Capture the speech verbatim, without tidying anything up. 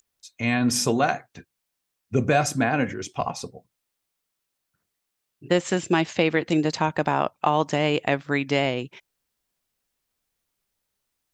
and select the best managers possible. This is my favorite thing to talk about all day, every day.